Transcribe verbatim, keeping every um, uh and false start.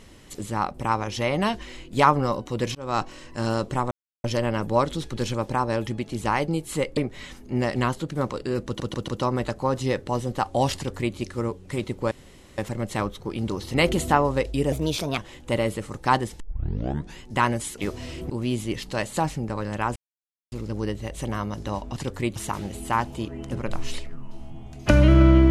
za prava žena, javno podržava prava žena na abortus, podržava prava L G B T zajednice. Nastupima po, po, po, po tome takođe poznata oštro kritiku, kritikuje farmaceutsku industriju. Neke stavove i razmišljanja Tereze Forcade danas u viziji, što je sasvim dovoljno razlog da budete sa nama do oštro kritiku osamnaest sati. Dobrodošli.